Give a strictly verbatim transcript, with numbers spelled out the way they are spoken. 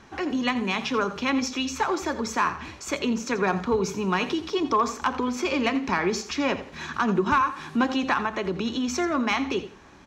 ang ilang natural chemistry sa usag-usa sa Instagram post ni Mikey Quintos atul sa ilang Paris trip. Ang duha makita matagabi sa romantic